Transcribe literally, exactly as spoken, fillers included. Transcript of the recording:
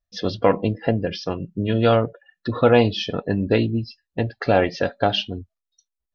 Davis was born in Henderson, New York to Horatio N. Davis and Clarissa Cushman.